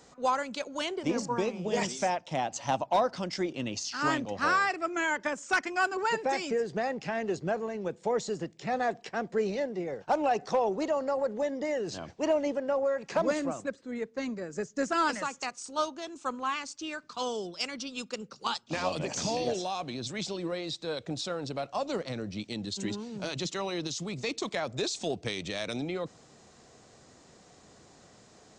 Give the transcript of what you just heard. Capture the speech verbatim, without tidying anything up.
water and get wind in These their brain. These big wind yes. fat cats have our country in a stranglehold. I'm tired of America sucking on the wind The fact teeth. is, mankind is meddling with forces that cannot comprehend here. Unlike coal, we don't know what wind is. No. We don't even know where it comes wind from. Wind slips through your fingers. It's dishonest. It's like that slogan from last year, coal, energy you can clutch. Now, the coal yes. lobby has recently raised uh, concerns about other energy industries. Mm. Uh, just earlier this week, they took out this full-page ad on the New York